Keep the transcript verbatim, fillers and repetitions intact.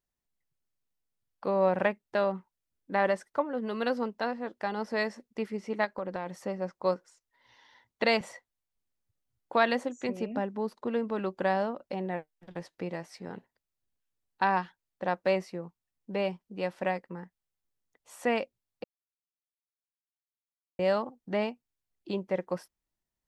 Correcto. La verdad es que como los números son tan cercanos es difícil acordarse de esas cosas. Tres. ¿Cuál es el Sí. principal músculo involucrado en la respiración? A. Trapecio. B. Diafragma. C. D. Intercostal.